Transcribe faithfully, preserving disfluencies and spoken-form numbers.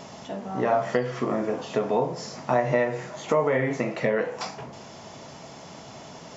Yeah, fresh fruit and vegetables. I have strawberries and carrots.